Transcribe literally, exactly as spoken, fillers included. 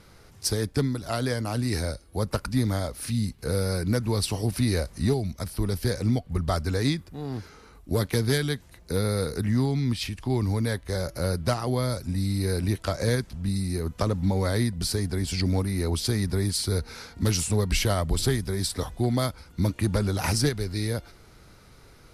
سيتم الإعلان عليها وتقديمها في ندوة صحفية يوم الثلاثاء المقبل بعد العيد. م. وكذلك اليوم مش تكون هناك دعوة للقاءات بطلب مواعيد بالسيد رئيس الجمهورية والسيد رئيس مجلس نواب الشعب والسيد رئيس الحكومة من قبل الأحزاب هذه